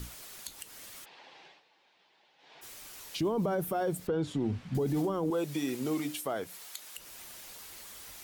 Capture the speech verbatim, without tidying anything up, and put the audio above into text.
She wan buy five pencil but the one wey dey no reach five.